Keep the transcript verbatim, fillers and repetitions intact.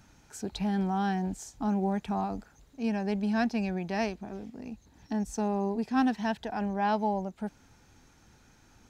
So ten lions on warthog. You know, they'd be hunting every day probably. And so we kind of have to unravel the...